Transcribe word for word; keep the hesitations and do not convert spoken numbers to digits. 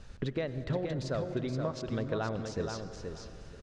But again he told himself that he must make allowances.